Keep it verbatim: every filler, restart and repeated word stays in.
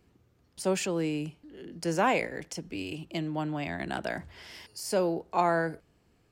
socially desire to be in one way or another. So our